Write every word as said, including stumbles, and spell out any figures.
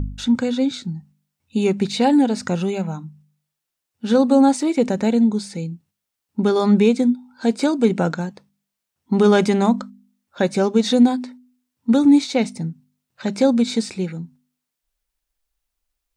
Хорошенькая женщина. Ее печально расскажу я вам. Жил-был на свете татарин Гусейн. Был он беден, хотел быть богат. Был одинок, хотел быть женат. Был несчастен, хотел быть счастливым.